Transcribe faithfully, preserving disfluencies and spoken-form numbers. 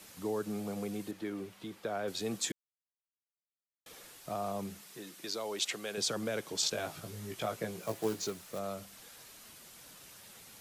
Gordon, when we need to do deep dives into um, is, is always tremendous. Our medical staff, I mean, you're talking upwards of uh,